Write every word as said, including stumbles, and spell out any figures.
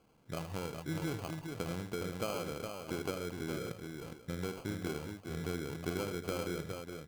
然后日常可能得到的得到的能的资格，能的人得到的得到的